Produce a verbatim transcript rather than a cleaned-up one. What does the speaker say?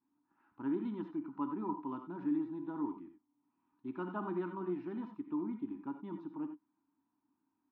Провели несколько подрывов полотна железной дороги. И когда мы вернулись с железки, то увидели, как немцы против...